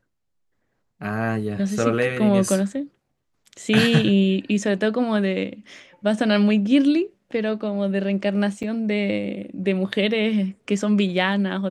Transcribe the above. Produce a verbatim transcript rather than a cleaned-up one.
Ah, ya, No sé solo si que- Leveling como eso. conocen. Sí, y, y sobre todo como de, va a sonar muy girly, pero como de reencarnación de, de mujeres que son villanas